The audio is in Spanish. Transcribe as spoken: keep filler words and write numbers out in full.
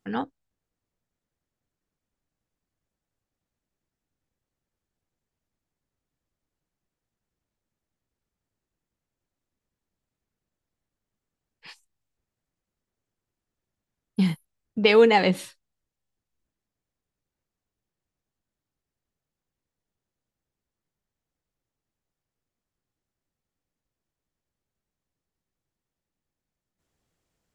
¿no? De una vez.